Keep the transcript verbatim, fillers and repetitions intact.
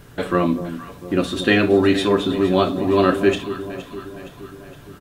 from, you know, sustainable resources. We want we want our fish to